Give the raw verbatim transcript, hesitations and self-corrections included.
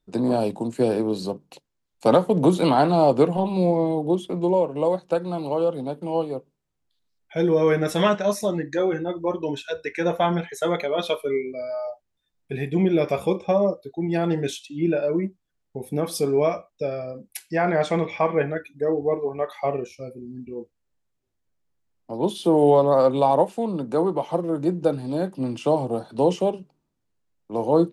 الدنيا هيكون فيها ايه بالظبط. فناخد جزء معانا درهم وجزء دولار، لو احتاجنا نغير هناك نغير. حلو قوي. انا سمعت اصلا ان الجو هناك برضو مش قد كده، فاعمل حسابك يا باشا في ال- في الهدوم اللي هتاخدها تكون يعني مش تقيلة قوي. وفي نفس الوقت آه، يعني عشان الحر هناك، الجو برضو هناك حر شوية في اليومين دول. بص، هو أنا اللي اعرفه ان الجو يبقى حر جدا هناك من شهر حداشر لغاية